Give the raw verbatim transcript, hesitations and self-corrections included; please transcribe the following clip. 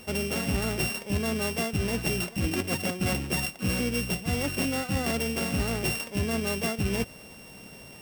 Arna ona na var ne tilki kaçanlar. Biri hayatına arna ona na var ne